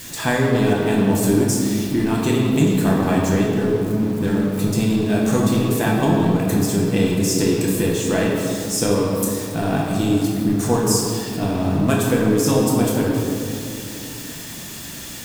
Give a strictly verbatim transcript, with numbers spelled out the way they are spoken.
Higher uh, animal foods, you're not getting any carbohydrate. They're, they're containing uh, protein and fat only when it comes to an egg, a steak, a fish, right? So uh, he reports uh, much better results, much better